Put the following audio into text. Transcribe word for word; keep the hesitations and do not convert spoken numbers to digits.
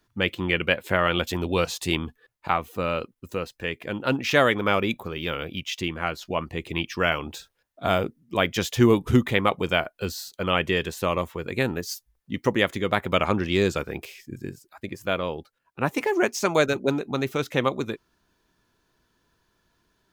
making it a bet fairer and letting the worst team have uh, the first pick and, and sharing them out equally. You know, each team has one pick in each round. Uh, like just who who came up with that as an idea to start off with? Again, this you probably have to go back about one hundred years, I think. It is, I think it's that old. And I think I read somewhere that when when they first came up with it,